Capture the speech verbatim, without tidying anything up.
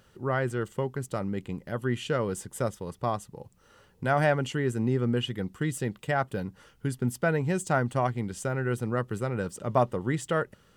Rise are focused on making every show as successful as possible. Now Hammontree is a Neva, Michigan precinct captain who's been spending his time talking to senators and representatives about the restart